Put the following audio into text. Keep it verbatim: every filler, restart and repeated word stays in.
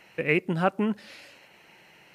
Ayton hatten.